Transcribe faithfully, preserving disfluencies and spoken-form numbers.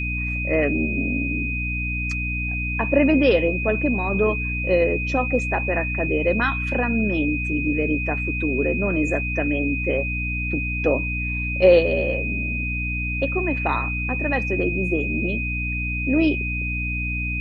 ehm, a prevedere in qualche modo eh, ciò che sta per accadere, ma frammenti di verità future, non esattamente tutto. E, e come fa? Attraverso dei disegni lui